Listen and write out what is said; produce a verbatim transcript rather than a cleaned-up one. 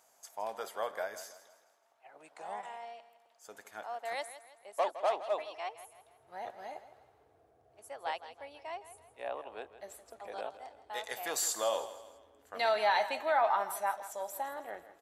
Let's follow this road, guys. Where are we going? Right. So the cat. Oh, there is. Is oh, it oh, lagging oh. for you guys? What? What? Is it lagging for you guys? Yeah, a little bit. It's okay, a little though. bit. Okay. It, it feels slow. No, me. yeah, I think we're on Soul Sand or